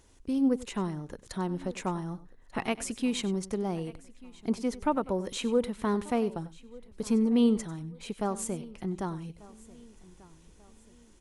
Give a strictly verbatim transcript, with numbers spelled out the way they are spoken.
Being with child at the time of her trial, her execution was delayed, and it is probable that she would have found favour, but in the meantime she fell sick and died.